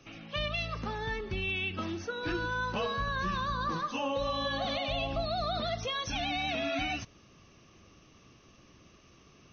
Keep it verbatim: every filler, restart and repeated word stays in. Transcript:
平凡的工作，为国家